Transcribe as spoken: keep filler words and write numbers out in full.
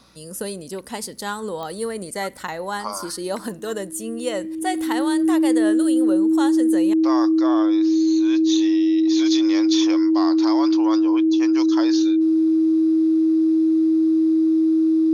所以你就开始张罗，因为你在台湾其实有很多的经验。在台湾大概的露营文化是怎样？大概十几十几年前吧，台湾突然有一天就开始